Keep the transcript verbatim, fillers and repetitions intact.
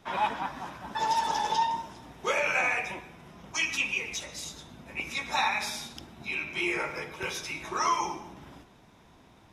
Well, lad, we'll give you a test. And if you pass, you'll be on the Krusty Crew.